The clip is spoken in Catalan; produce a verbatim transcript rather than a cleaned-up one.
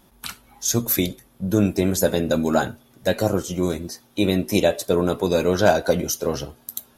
Sóc fill d'un temps de venda ambulant, de carros lluents i ben tirats per una poderosa haca llustrosa.